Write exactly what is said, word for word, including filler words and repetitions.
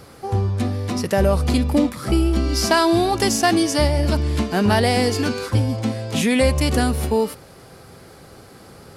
C'est alors qu'il comprit sa honte et sa misère, un malaise le prit, Jules était un faux